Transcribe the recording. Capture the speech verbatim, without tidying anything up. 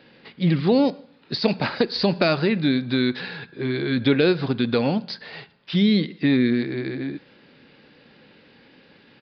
ils vont s'emparer de, de, euh, de l'œuvre de Dante qui... Euh,